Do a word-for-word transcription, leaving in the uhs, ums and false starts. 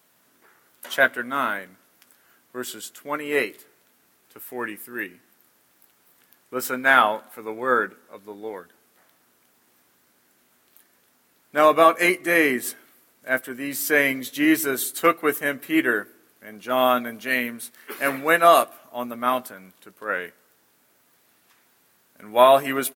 chapter nine, verses twenty-eight to forty-three. Listen now for the word of the Lord. Now about eight days after these sayings, Jesus took with him Peter and John and James and went up on the mountain to pray. And while he was